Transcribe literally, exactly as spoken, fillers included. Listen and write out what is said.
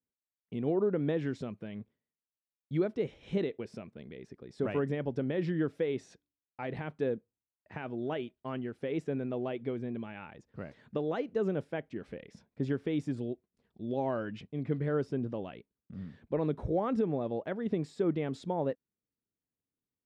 in order to measure something, you have to hit it with something, basically. So, right. for example, to measure your face, I'd have to have light on your face, and then the light goes into my eyes. Correct. The light doesn't affect your face because your face is l- large in comparison to the light. Mm. But on the quantum level, everything's so damn small that